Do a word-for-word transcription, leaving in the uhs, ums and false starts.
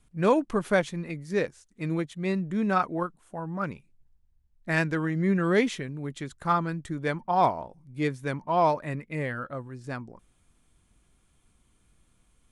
No profession exists in which men do not work for money, and the remuneration which is common to them all gives them all an air of resemblance.